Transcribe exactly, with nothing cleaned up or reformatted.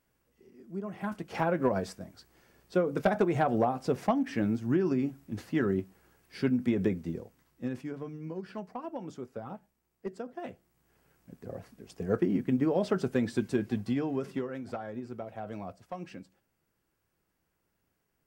we don't have to categorize things. So the fact that we have lots of functions really, in theory, shouldn't be a big deal. And if you have emotional problems with that, it's okay. There are, there's therapy. You can do all sorts of things to, to, to deal with your anxieties about having lots of functions.